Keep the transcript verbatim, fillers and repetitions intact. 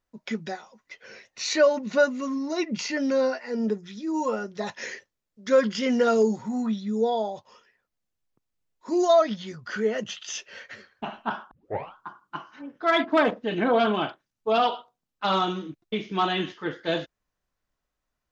about. So for the listener and the viewer that doesn't know who you are, who are you, Chris? Great question. Who am I? Well, um, my name's Chris Des.